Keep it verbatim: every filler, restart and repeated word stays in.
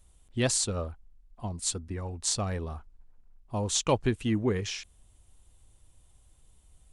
"Yes, sir," answered the old sailor. "I'll stop if you wish."